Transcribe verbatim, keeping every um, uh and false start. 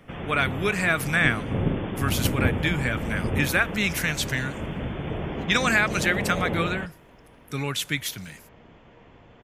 what I would have now versus what I do have now. Is that being transparent? You know what happens every time I go there? The Lord speaks to me.